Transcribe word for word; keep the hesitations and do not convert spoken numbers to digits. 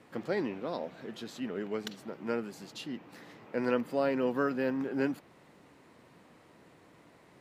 complaining at all. It just, you know, it wasn't, none of this is cheap. And then I'm flying over, then, and then